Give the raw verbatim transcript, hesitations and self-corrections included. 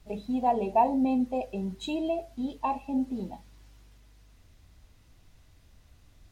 regida legalmente en Chile y Argentina.